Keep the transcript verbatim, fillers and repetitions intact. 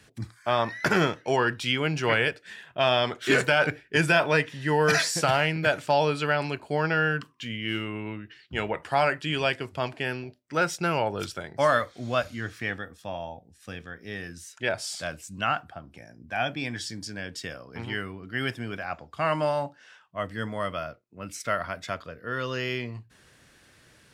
Um, or do you enjoy it? Um, is that is that like your sign that fall is around the corner? Do you, you know, what product do you like of pumpkin? Let us know all those things. Or what your favorite fall flavor is. Yes. That's not pumpkin. That would be interesting to know too. If mm-hmm. you agree with me with apple caramel, or if you're more of a let's start hot chocolate early.